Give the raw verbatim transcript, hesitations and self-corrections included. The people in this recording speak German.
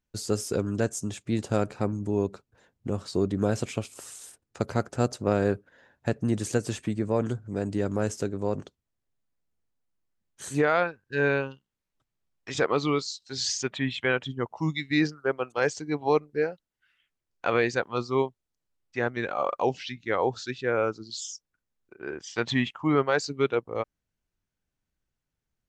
ist, dass am letzten Spieltag Hamburg noch so die Meisterschaft f- verkackt hat, weil hätten die das letzte Spiel gewonnen, wären die ja Meister geworden. Ja, äh, ich sag mal so, das, das ist natürlich, wäre natürlich noch cool gewesen, wenn man Meister geworden wäre. Aber ich sag mal so, die haben den Au- Aufstieg ja auch sicher. Also es ist, äh, ist natürlich cool, wenn man Meister wird, aber